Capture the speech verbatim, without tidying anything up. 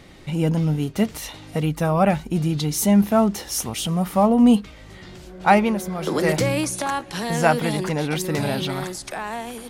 Jedan novitet, Rita Ora i D J Semfeld, slušamo Follow Me. A i vi nas možete zapratiti na društvenim mrežama.